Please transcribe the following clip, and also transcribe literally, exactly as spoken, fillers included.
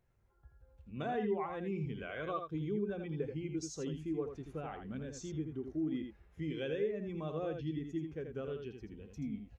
ما يعانيه العراقيون من لهيب الصيف وارتفاع مناسيب الدخول في غليان مراجل تلك الدرجة التي